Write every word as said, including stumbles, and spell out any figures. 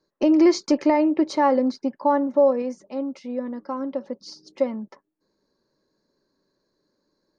English declined to challenge the convoy's entry on account of its strength.